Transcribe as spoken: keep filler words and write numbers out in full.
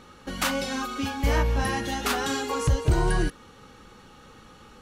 Kaya pinapadala mo sa